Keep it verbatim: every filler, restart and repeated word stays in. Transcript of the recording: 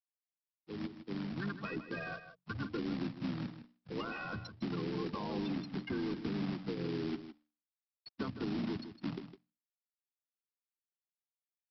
And, and we fight that, so we would use glass, you know, with all these material things, uh, stuff that we just